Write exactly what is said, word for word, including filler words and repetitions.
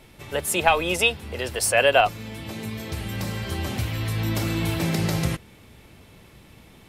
Let's see how easy it is to set it up.